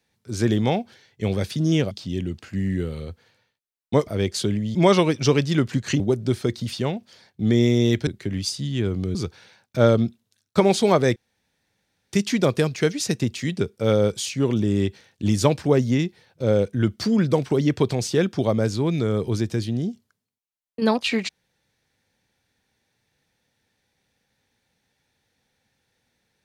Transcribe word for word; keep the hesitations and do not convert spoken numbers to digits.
éléments. Et on va finir, qui est le plus... Euh, moi, avec celui... Moi, j'aurais, j'aurais dit le plus cringe, what the fuckifiant, mais peut-être que Lucie euh, me... Euh, commençons avec étude interne. Tu as vu cette étude euh, sur les, les employés, euh, le pool d'employés potentiels pour Amazon euh, aux États-Unis ? Non, tu...